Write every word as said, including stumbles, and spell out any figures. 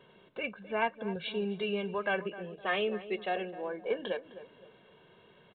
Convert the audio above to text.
The exact machinery and what are the enzymes which are involved in R E M.